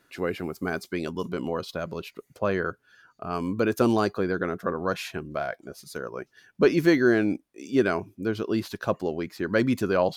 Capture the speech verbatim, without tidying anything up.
situation with Matz being a little bit more established player. Um, but it's unlikely they're going to try to rush him back necessarily. But you figure in, you know, there's at least a couple of weeks here, maybe to the All